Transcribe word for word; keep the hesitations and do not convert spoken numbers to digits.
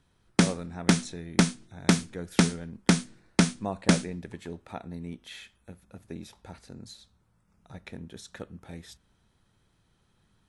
rather than having to um, go through and mark out the individual pattern in each of, of these patterns. I can just cut and paste.